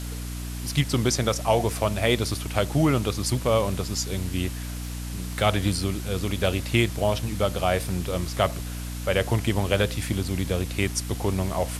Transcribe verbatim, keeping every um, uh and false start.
es gibt so ein bisschen das Auge von, hey, das ist total cool und das ist super und das ist irgendwie gerade die Solidarität branchenübergreifend. Es gab bei der Kundgebung relativ viele Solidaritätsbekundungen auch